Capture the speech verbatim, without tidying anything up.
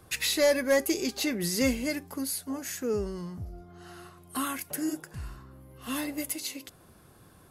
Şerbeti içip zehir kusmuşum. Artık halvete çek.